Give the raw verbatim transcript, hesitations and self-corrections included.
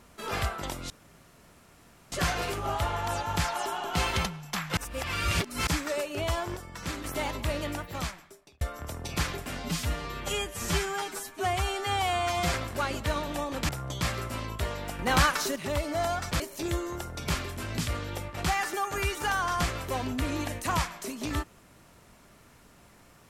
Now I should hang up with you. There's no reason for me to talk to you.